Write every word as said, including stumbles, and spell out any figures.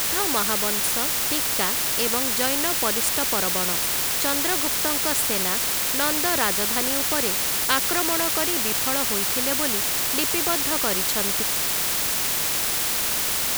ମହାବଂଶ, ଟୀକା ଏବଂ ଜୈନ ପରିଷ୍ଟପରବଣ, ଚନ୍ଦ୍ରଗୁପ୍ତଙ୍କ ସେନା ନନ୍ଦ ରାଜଧାନୀ ଉପରେ ଆକ୍ରମଣ କରି ବିଫଳ ହୋଇଥିଲେ ବୋଲି ଲିପିବଦ୍ଧ କରିଛନ୍ତି ।